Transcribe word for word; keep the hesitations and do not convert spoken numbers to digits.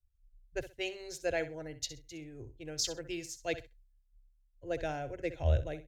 the things that I wanted to do, you know, sort of these like like uh what do they call it? Like